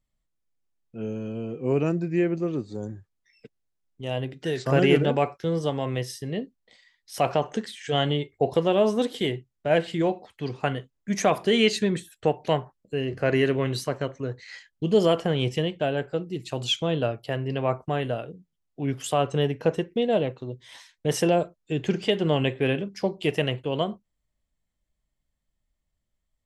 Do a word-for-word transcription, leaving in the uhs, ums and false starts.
Ee, öğrendi diyebiliriz yani. Yani bir de Sana kariyerine göre baktığın zaman Messi'nin sakatlık şu hani o kadar azdır ki belki yoktur. Hani üç haftaya geçmemiştir toplam e, kariyeri boyunca sakatlığı. Bu da zaten yetenekle alakalı değil. Çalışmayla, kendine bakmayla, uyku saatine dikkat etmeyle alakalı. Mesela e, Türkiye'den örnek verelim. Çok yetenekli olan